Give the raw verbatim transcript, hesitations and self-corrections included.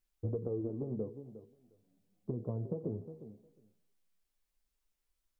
the browser window. Click on Settings.